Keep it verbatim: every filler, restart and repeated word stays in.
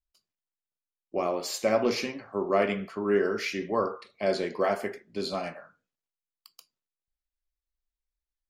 While establishing her writing career, she worked as a graphic designer.